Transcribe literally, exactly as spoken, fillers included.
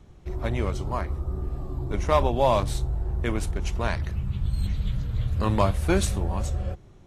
I knew I was awake. The trouble was, it was pitch black. And my first thought was,